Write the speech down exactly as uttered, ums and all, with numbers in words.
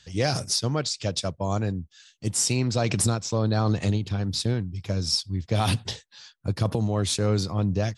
Yeah, so much to catch up on. And it seems like it's not slowing down anytime soon because we've got a couple more shows on deck.